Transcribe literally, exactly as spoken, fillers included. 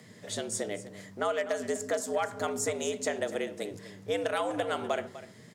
in it. Now let us discuss what comes in each and everything. In round number